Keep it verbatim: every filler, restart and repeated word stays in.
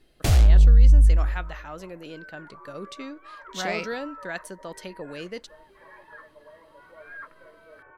for financial reasons. They don't have the housing or the income to go to. Children, right. threats that they'll take away the